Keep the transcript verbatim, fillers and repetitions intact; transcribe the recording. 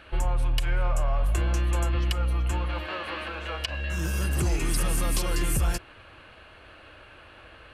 Du bist das, was soll ich sein?